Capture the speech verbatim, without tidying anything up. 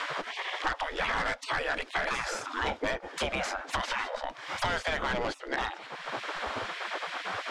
あと矢原茶やりたいです。ね、ティービーエス。そうそうそうそう。そういうセリフありますよね。